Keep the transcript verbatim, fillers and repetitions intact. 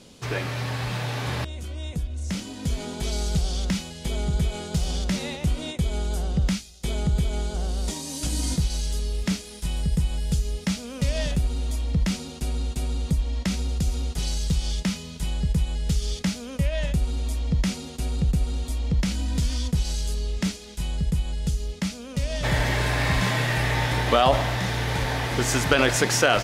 thing. Well, this has been a success.